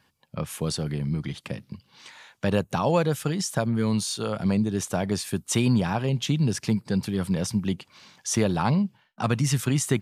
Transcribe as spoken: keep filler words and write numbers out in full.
äh, Vorsorgemöglichkeiten. Bei der Dauer der Frist haben wir uns äh, am Ende des Tages für zehn Jahre entschieden. Das klingt natürlich auf den ersten Blick sehr lang, aber diese Frist